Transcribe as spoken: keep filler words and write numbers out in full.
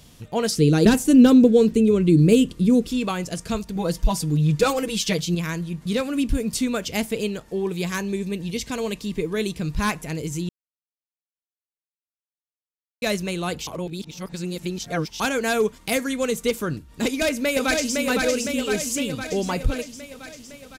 Honestly, like, that's the number one thing you want to do. Make your keybinds as comfortable as possible. You don't want to be stretching your hand. You, you don't want to be putting too much effort in all of your hand movement. You just kind of want to keep it really compact and as easy. You guys may like shot or be shocking things. I don't know. Everyone is different. Now, you guys may have actually seen my ability to see or my pulling.